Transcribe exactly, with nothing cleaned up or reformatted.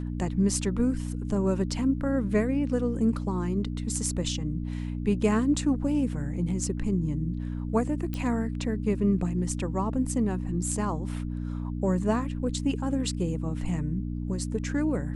that Mister Booth, though of a temper very little inclined to suspicion, began to waver in his opinion whether the character given by Mister Robinson of himself, or that which the others gave of him, was the truer.